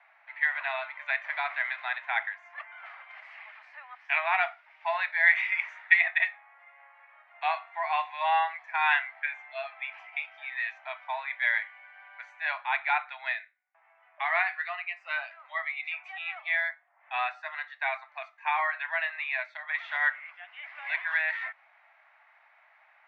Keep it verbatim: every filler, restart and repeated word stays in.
Pure vanilla because I took off their midline attackers. And a lot of Holly Berry standing up for a long time because of the tankiness of Holly Berry. But still, I got the win. Alright, we're going against a more of a unique team here. Uh, seven hundred thousand plus power. They're running the uh, Sorbet Shark, Licorice,